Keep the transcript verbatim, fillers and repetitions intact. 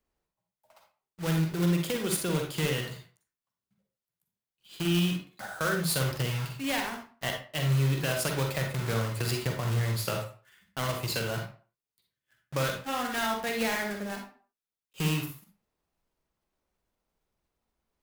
when when the kid was still a kid, he heard something. Yeah. And, and he that's like what kept him going because he kept on hearing stuff. I don't know if he said that. But oh no, but yeah, I remember that. He